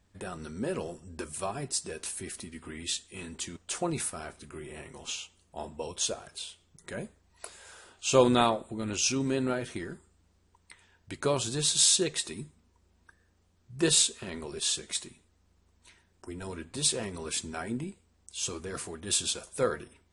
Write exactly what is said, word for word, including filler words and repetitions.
down the middle divides that fifty degrees into twenty-five degree angles on both sides. Okay, so now we're going to zoom in right here. Because this is sixty, this angle is sixty. We know that this angle is ninety, so therefore this is a thirty.